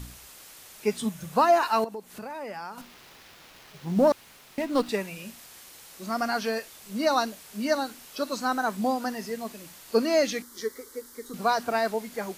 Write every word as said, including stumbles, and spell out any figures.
Keď sú dvaja alebo traja v mojom zjednotení, to znamená, že nie len, nie len, čo to znamená v mojom mene zjednotený? To nie je, že, že ke, keď sú dvaja traja vo výťahu